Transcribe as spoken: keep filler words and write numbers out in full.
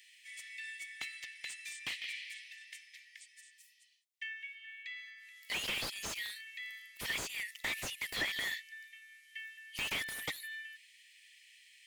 离开深乡，发现安静的快乐。离开梦中，